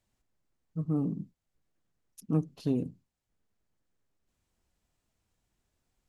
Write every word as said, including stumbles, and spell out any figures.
हम्म। Okay.